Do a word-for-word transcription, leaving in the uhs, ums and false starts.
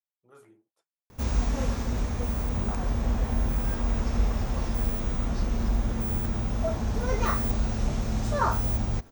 نزلت.